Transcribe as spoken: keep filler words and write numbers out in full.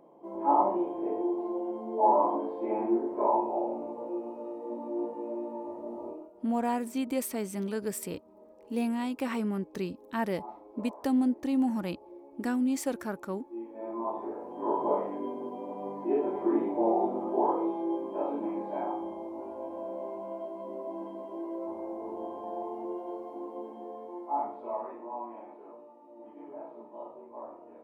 How many pigs are on the standard dog home? मरारजी देसाईजों लोगोसे लेङाइ गाहाय मन्थ्रि आरो बित्त मन्थ्रि महरै गावनि सोरखारखौ